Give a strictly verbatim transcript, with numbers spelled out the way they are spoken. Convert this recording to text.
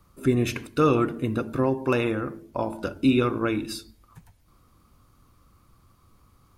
Finished third in the Pro Player of the Year race.